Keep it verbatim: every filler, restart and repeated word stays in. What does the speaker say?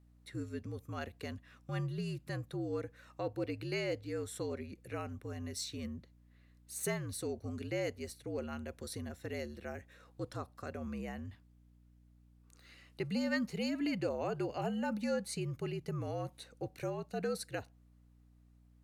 huvud mot marken och en liten tår av både glädje och sorg rann på hennes kind. Sen såg hon glädjestrålande på sina föräldrar och tackade dem igen. Det blev en trevlig dag då alla bjöds in på lite mat och pratade och skrattade.